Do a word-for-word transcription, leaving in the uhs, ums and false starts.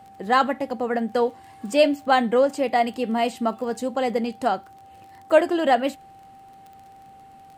రాబట్టకపోవడంతో James bond role చేయడానికి మహేష్ మక్కువ చూపలేదని talk. కొడుకులు రమేష్